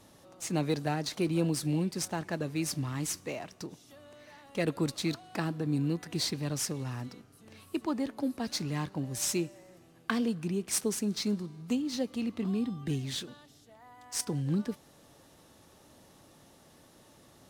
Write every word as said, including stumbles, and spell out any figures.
se na verdade queríamos muito estar cada vez mais perto. Quero curtir cada minuto que estiver ao seu lado e poder compartilhar com você a alegria que estou sentindo desde aquele primeiro beijo. Estou muito